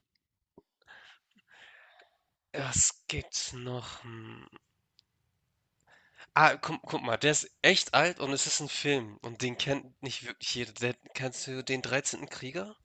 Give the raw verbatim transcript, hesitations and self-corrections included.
Was gibt's noch? Hm. Ah, guck, guck mal, der ist echt alt und es ist ein Film und den kennt nicht wirklich jeder. Der, kennst du den dreizehnten Krieger?